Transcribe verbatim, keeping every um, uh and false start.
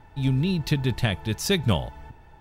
you need to detect its signal.